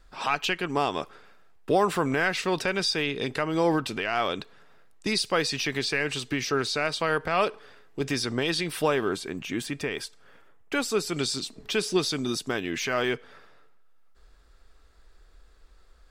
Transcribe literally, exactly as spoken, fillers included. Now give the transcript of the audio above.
Hot Chicken Mama. Born from Nashville, Tennessee, and coming over to the island. These spicy chicken sandwiches be sure to satisfy your palate with these amazing flavors and juicy taste. Just listen to this, just listen to this menu, shall you?